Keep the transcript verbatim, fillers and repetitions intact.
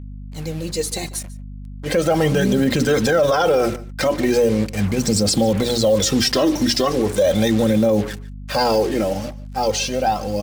and then we just text. Because I mean, mm-hmm. because there, there are a lot of companies and, and business and small business owners who struggle who struggle with that, and they want to know how you know how should I or